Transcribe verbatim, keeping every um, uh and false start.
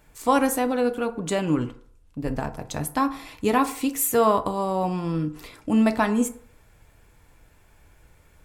fără să aibă legătură cu genul de data aceasta. Era fix uh, um, un mecanism